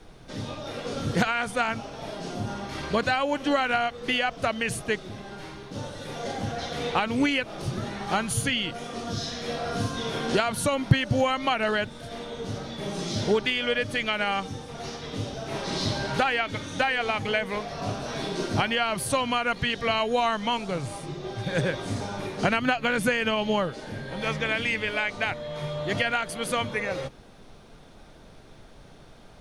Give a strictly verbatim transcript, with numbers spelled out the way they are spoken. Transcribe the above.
You understand? But I would rather be optimistic and wait and see. You have some people who are moderate, who deal with the thing on a dialogue, dialogue level, and you have some other people who are warmongers. And I'm not going to say no more. I'm just going to leave it like that. You can ask me something else.